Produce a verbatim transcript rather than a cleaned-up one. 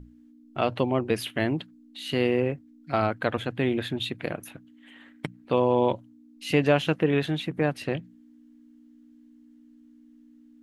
আহ, তোমার best friend সে আহ, কারোর সাথে রিলেশনশিপে আছে। তো সে যার সাথে রিলেশনশিপে আছে